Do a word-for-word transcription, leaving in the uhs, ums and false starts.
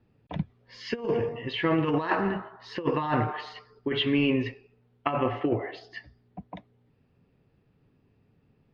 Sylvan is from the Latin sylvanus, which means "of a forest".